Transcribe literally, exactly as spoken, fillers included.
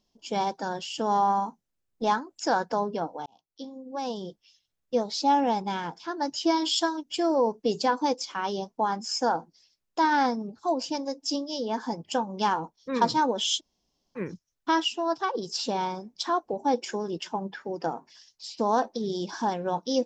觉得说两者都有诶，因为有些人啊，他们天生就比较会察言观色，但后天的经验也很重要。好嗯像我是，嗯他说他以前超不会处理冲突的，所以很容易